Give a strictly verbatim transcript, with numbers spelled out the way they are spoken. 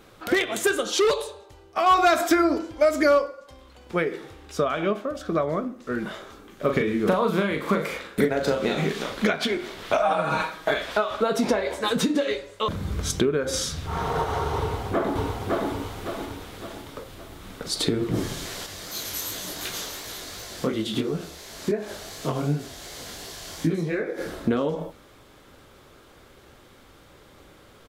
Paper, scissors, shoot! Oh, that's two. Let's go. Wait, so I go first because I won? Or okay, you go. That was very quick. You're not help me out here. Got you. Uh, all right. Oh, not too tight. Not too tight. Oh. Let's do this. That's two. What, did you do it? Yeah. Oh, you didn't hear it? No.